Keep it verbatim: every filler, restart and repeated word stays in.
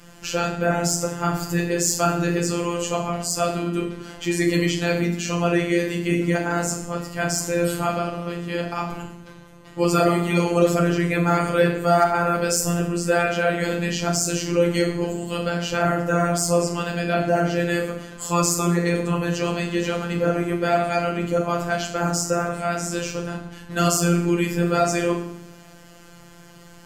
شنبه است هفته اسفند هزار و چهارصد و دو. چیزی که میشنوید شماره دیگه از پادکست خبرهای ابر. وزرای امور خارجه مغرب و عربستان امروز در جریان نشست شورای حقوق بشر در سازمان ملل در ژنو خواستار اقدام جامعه جهانی برای برقراری که آتش بس در غزه شدند. ناصر بوریت وزیر